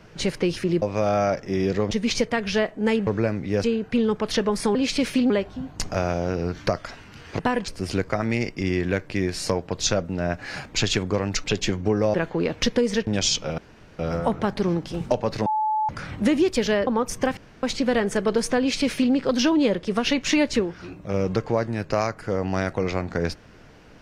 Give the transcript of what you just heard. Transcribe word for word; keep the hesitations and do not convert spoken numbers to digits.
w tej chwili. Oczywiście także najbardziej pilną potrzebą są liście film leki? E, tak. Bardziej. Z lekami i leki są potrzebne przeciwgorączkowe, przeciwbólowe. Brakuje. Czy to jest również e, opatrunki? Opatrunki. Wy wiecie, że pomoc trafi w właściwe ręce, bo dostaliście filmik od żołnierki, waszej przyjaciółki. E, dokładnie tak. Moja koleżanka jest